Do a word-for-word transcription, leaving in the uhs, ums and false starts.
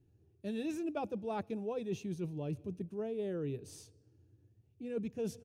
And it isn't about the black and white issues of life, but the gray areas. You know, because